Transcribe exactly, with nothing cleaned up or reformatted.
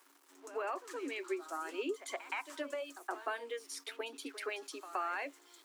Welcome everybody to Activate Abundance twenty twenty-five.